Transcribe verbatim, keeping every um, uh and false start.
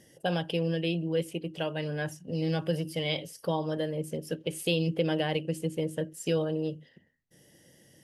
ma che uno dei due si ritrova in una, in una posizione scomoda, nel senso che sente magari queste sensazioni.